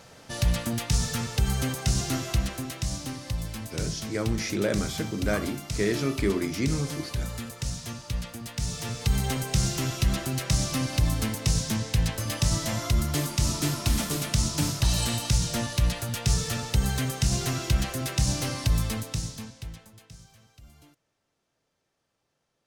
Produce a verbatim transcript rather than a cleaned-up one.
Hi ha un xilema secundari que és el que origina la fusta.